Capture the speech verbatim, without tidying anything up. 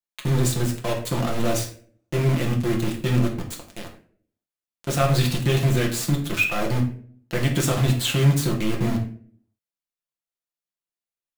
Kindesmissbrauch zum Anlass, innen endgültig den Rücken zu kehren. Das haben sich die Kirchen selbst zuzuschreiben. Da gibt es auch nichts schön zu reden.